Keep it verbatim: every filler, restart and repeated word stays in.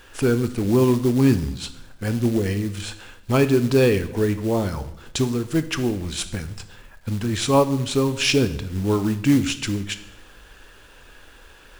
them at the will of the winds and the waves, night and day a great while, till their victual was spent, and they saw themselves shed and were reduced to extreme.